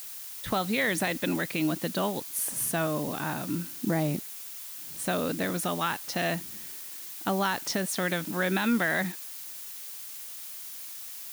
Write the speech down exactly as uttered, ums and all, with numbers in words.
twelve years I'd been working with adults. So, um, right. So there was a lot to, a lot to sort of remember.